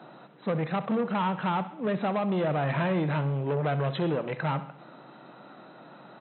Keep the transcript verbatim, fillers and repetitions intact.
สวัสดีครับคุณลูกค้าครับไม่ทราบว่ามีอะไรให้ทางโรงแรมเราช่วยเหลือไหมครับ